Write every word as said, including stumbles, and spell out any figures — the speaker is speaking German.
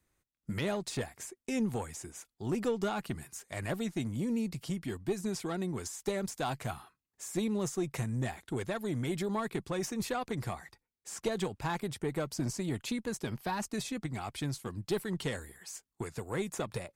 Mail checks, invoices, legal documents, and everything you need to keep your business running with Stamps dot com. Seamlessly connect with every major marketplace and shopping cart. Schedule package pickups and see your cheapest and fastest shipping options from different carriers with rates up to